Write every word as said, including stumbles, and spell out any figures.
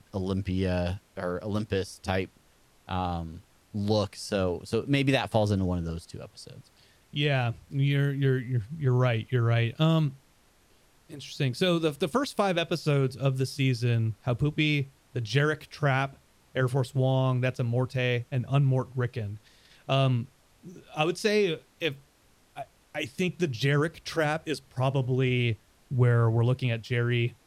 Olympia or Olympus type um, look. So so maybe that falls into one of those two episodes. Yeah, you're you're you're you're right. You're right. Um, interesting. So the the first five episodes of the season, Haupupi, the Jarek Trap, Air Force Wong, that's a Morte, and Unmort Rickon. Um, I would say if I, I think the Jarek Trap is probably where we're looking at Jerry